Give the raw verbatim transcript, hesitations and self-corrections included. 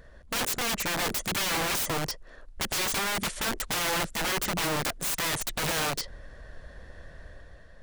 Once Marjorie went to the door and listened, but there was only the flat wall of the winter road up the stairs to be heard.